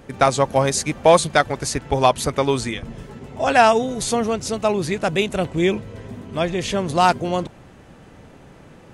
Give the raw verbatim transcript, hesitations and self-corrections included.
das ocorrências que possam ter acontecido por lá para Santa Luzia? Olha, o São João de Santa Luzia está bem tranquilo. Nós deixamos lá com